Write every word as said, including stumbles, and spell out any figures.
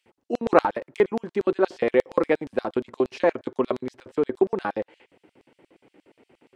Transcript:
Un murale che è l'ultimo della serie organizzato di concerto con l'amministrazione comunale